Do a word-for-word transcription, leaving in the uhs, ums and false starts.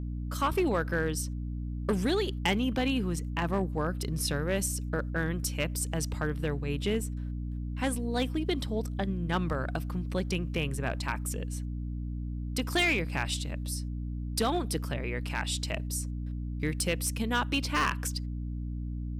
coffee workers, or really anybody who's ever worked in service or earned tips as part of their wages, has likely been told a number of conflicting things about taxes. Declare your cash tips. Don't declare your cash tips. Your tips cannot be taxed.